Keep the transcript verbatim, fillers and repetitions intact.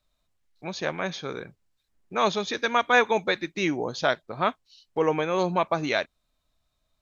¿Cómo se llama eso de? No, son siete mapas de competitivo, exacto, ajá. Por lo menos dos mapas diarios.